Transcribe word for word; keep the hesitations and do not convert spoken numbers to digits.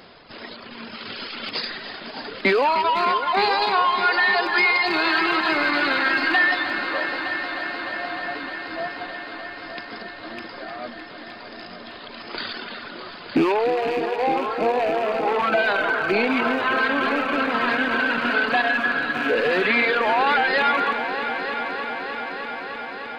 يوفون بالنذر يوفون بالنذر